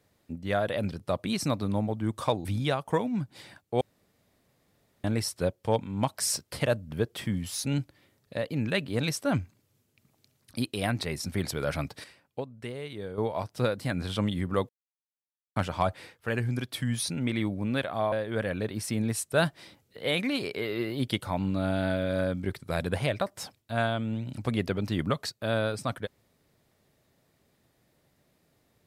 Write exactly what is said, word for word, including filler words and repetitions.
de har endret A P I, sånn at nå må du kalle via Chrome, og en liste på maks tretti tusen innlegg i en liste, i en JSON-fil, så vidt jeg har skjønt. Og det gjør jo at tjenester som uBlog kanskje har flere hundre tusen millioner av U R L-er i sin liste, egentlig ikke kan uh, bruke dette her i det hele tatt. Um, på GitHuben til uBlog uh, snakker de